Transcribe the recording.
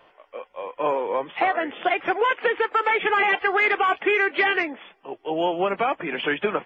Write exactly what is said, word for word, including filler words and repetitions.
Oh, oh, I'm sorry. Heaven's sakes, and what's this information I have to read about Peter Jennings? Oh, well, what about Peter, sir? He's doing a